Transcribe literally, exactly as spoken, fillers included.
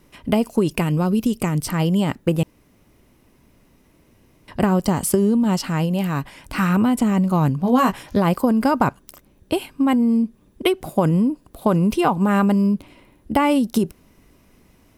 ได้คุยกันว่าวิธีการใช้เนี่ยเป็นยังไงเราจะซื้อมาใช้เนี่ยค่ะถามอาจารย์ก่อนเพราะว่าหลายคนก็แบบเอ๊ะมันได้ผลผลที่ออกมามันได้กี่